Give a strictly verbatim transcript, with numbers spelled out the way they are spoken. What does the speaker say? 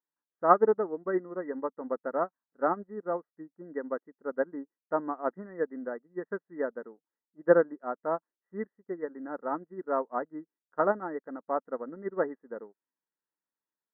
ಸಾವಿರದ ಒಂಬೈನೂರ ಎಂಬತ್ತೊಂಬತ್ತರ ರಾಮ್ಜಿ ರಾವ್ ಸ್ಪೀಕಿಂಗ್ ಎಂಬ ಚಿತ್ರದಲ್ಲಿ ತಮ್ಮ ಅಭಿನಯದಿಂದಾಗಿ ಯಶಸ್ವಿಯಾದರು. ಇದರಲ್ಲಿ ಆತ ಶೀರ್ಷಿಕೆಯಲ್ಲಿನ ರಾಮ್ಜಿ ರಾವ್ ಆಗಿ ಖಳನಾಯಕನ ಪಾತ್ರವನ್ನು ನಿರ್ವಹಿಸಿದರು.